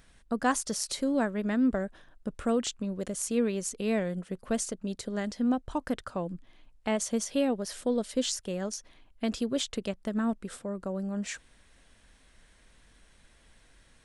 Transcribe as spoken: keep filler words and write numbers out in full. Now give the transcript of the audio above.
Augustus, too, I remember, approached me with a serious air and requested me to lend him a pocket comb, as his hair was full of fish scales, and he wished to get them out before going on shore.